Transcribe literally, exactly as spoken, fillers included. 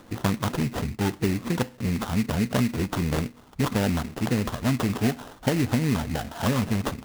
以及特區全部地區嘅誤解黨軍隊佔領。一個民主嘅台灣政府可以喺危人海外嘅情